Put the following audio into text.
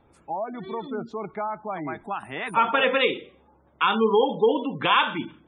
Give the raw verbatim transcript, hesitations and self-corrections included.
Olha o professor Caco aí. Mas com a régua... Ah, peraí, peraí. Anulou o gol do Gabi.